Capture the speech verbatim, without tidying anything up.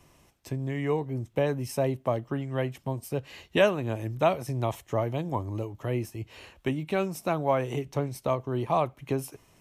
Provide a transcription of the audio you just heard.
to New York and was barely saved by a green rage monster yelling at him. That was enough to drive anyone a little crazy. But you can understand why it hit Tony Stark really hard, because